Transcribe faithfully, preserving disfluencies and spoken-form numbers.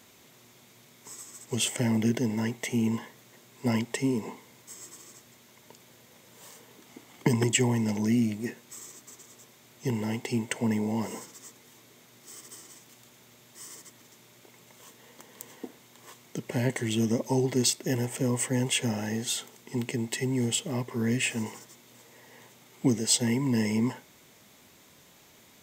was founded in nineteen nineteen. And they joined the League in nineteen twenty-one. The Packers are the oldest N F L franchise in continuous operation with the same name